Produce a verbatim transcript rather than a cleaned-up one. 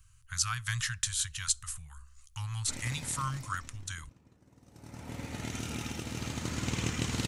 As I ventured to suggest before, almost any firm grip will do.